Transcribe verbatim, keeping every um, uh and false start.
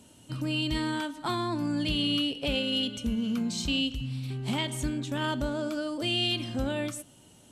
Queen of only eighteen, she had some trouble with her